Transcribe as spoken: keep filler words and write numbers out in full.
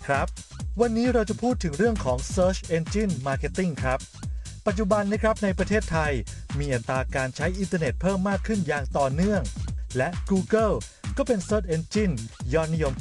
ครับวันนี้เราจะพูดถึงเรื่องของ Search Engine Marketing ครับปัจจุบันนะครับในประเทศไทยมีอัตราการใช้อินเทอร์เน็ตเพิ่มมากขึ้นอย่างต่อเนื่องและ Google ก็เป็น Search Engine ยอดนิยม